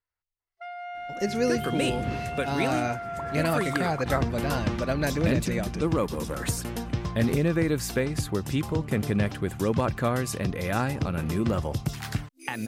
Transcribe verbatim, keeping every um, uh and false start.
It's really Good for cool. me, but really, uh, you know, I can cry at the drop of a dime, but I'm not doing it to y'all. The Roboverse, an innovative space where people can connect with robot cars and A I on a new level. And